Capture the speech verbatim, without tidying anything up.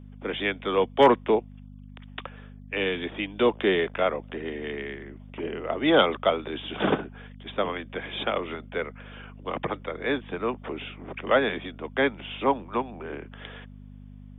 presidente do Porto, eh, dicindo que, claro, que, que había alcaldes que estaban interesados en ter unha planta de Ence, non? Pois que vayan dicindo quen son, non? Eh,